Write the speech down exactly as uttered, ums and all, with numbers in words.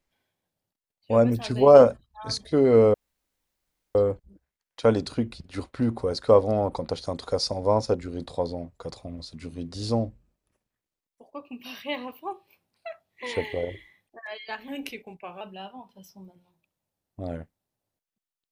Tu vois, Ouais, mais mais ça tu va être vois, est-ce grave. que euh, tu vois, les trucs qui durent plus, quoi? Est-ce qu'avant, quand t'achetais un truc à cent vingt ça durait trois ans, quatre ans, ça durait dix ans? Pourquoi comparer à avant? Je sais pas. Il n'y a rien qui est comparable à avant, de toute façon, maintenant. Ouais.